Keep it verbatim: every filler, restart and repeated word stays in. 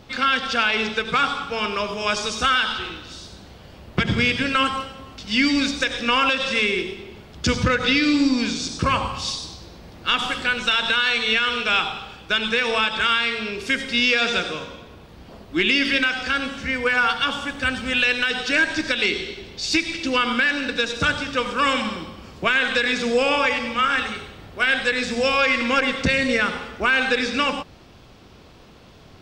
Culture is the backbone of our societies, but we do not use technology to produce crops. Africans are dying younger than they were dying fifty years ago. We live in a country where Africans will energetically seek to amend the Statute of Rome while there is war in Mali, while there is war in Mauritania, while there is no